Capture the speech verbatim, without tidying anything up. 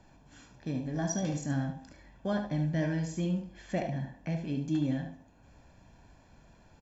Okay, the last one is uh, what embarrassing fad ah F A D ah